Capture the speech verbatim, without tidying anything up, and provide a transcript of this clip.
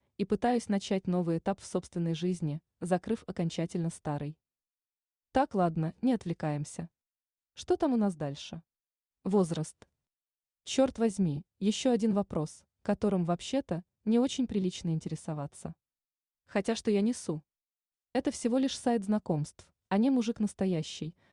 и пытаюсь начать новый этап в собственной жизни, закрыв окончательно старый. Так, ладно, не отвлекаемся. Что там у нас дальше? Возраст. Черт возьми, еще один вопрос, которым вообще-то не очень прилично интересоваться. Хотя что я несу? Это всего лишь сайт знакомств, а не мужик настоящий,